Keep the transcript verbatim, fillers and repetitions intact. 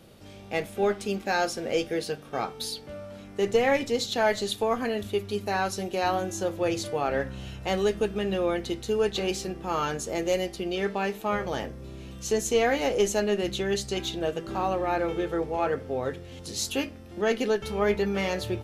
and fourteen thousand acres of crops. The dairy discharges four hundred fifty thousand gallons of wastewater and liquid manure into two adjacent ponds and then into nearby farmland. Since the area is under the jurisdiction of the Colorado River Water Board, strict regulatory demands require